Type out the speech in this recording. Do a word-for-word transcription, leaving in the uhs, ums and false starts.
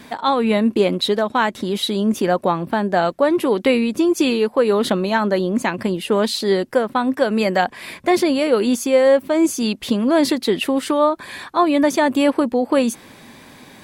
澳元贬值的话题是引起了广泛的关注，对于经济会有什么样的影响，可以说是各方各面的。但是也有一些分析评论是指出说，澳元的下跌会不会